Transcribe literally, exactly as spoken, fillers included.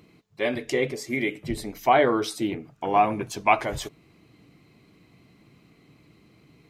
Then the cake is heated using fire or steam, allowing the tobacco to